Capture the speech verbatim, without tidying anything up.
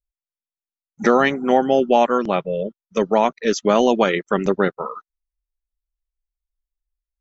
During normal water level, the rock is well away from the river.